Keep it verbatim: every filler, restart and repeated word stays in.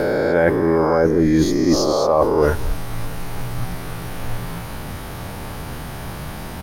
exactly a widely used piece of software.